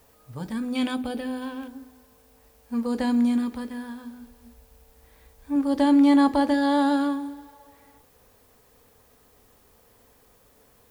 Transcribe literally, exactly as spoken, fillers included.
Voda mě napadá, voda mě napadá, voda mě napadá.